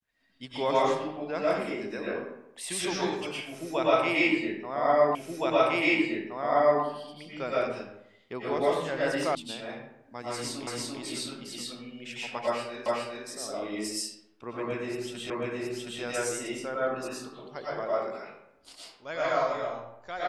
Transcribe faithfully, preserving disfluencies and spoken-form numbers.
E gosto do mundo arcade, entendeu? Se o jogo for tipo full arcade, não é algo full arcade, não é algo que me encanta. Eu gosto de arriscar, né? Mas isso, isso, isso, isso me chama bastante atenção. E esses prometeus do G T A seis, sabe? Por isso que eu tô muito hypado, cara. Legal, legal. Cara,